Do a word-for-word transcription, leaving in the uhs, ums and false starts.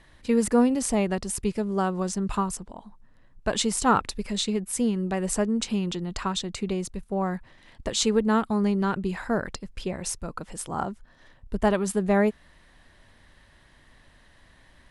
She was going to say that to speak of love was impossible, but she stopped because she had seen by the sudden change in Natasha two days before that she would not only not be hurt if Pierre spoke of his love, but that it was the very